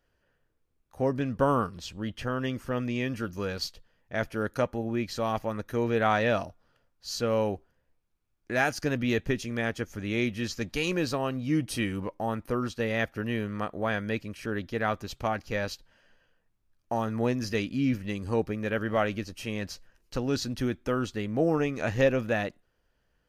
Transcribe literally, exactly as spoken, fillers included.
Corbin Burnes returning from the injured list after a couple of weeks off on the COVID I L. So that's going to be a pitching matchup for the ages. The game is on YouTube on Thursday afternoon, why I'm making sure to get out this podcast on Wednesday evening, hoping that everybody gets a chance to listen to it Thursday morning ahead of that